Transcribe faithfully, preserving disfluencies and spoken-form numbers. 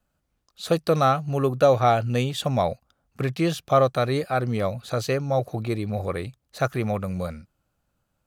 सत्यना मुलुग दावहा नै समाव ब्रिटिश भारतयारि आर्मियाव सासे मावख'गिरि महरै साख्रि मावदोंमोन।